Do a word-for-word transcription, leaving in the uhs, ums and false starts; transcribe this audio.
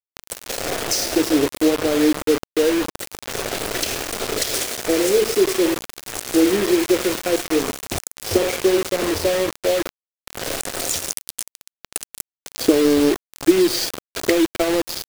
This is a four by eight foot tray. And in this system, we're using different types of substrates on the science part. So these clay pellets